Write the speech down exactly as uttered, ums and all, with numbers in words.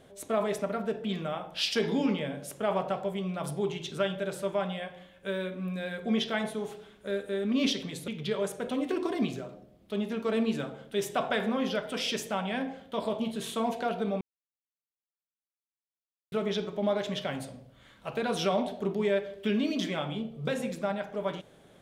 Sprawa jest naprawdę pilna, szczególnie sprawa ta powinna wzbudzić zainteresowanie y, y, u mieszkańców y, y, mniejszych miejscowości, gdzie O S P to nie tylko remiza. To nie tylko remiza. To jest ta pewność, że jak coś się stanie, to ochotnicy są w każdym momencie zdrowie, żeby pomagać mieszkańcom. A teraz rząd próbuje tylnymi drzwiami, bez ich zdania wprowadzić